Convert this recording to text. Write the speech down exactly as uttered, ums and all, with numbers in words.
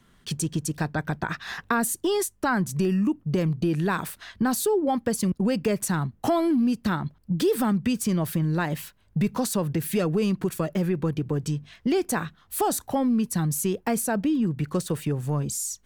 kitikiti katakata. As instant dey look dem dey laugh, na so one person wey get am come meet am, give am beating of im life because of the fear wey im put for everybody body. Later, first come meet am say, I sabi you because of your voice.